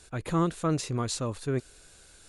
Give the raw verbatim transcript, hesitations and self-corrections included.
I can't fancy myself doing